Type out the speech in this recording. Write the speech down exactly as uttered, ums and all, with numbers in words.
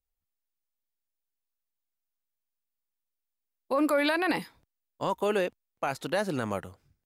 Phone কৰিলা নে নাই? অঁ কৰিলোঁ, এই পাঁচটোতে আছিল নাম্বাৰটো।